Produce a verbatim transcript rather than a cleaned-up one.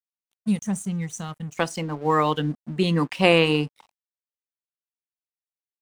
you know, trusting yourself and trusting the world and being okay